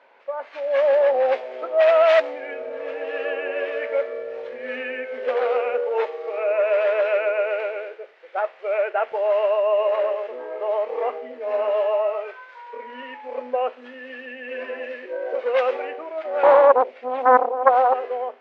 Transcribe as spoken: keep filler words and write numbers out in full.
D'abord dans Raffinol, pris pour ma fille, je retourne.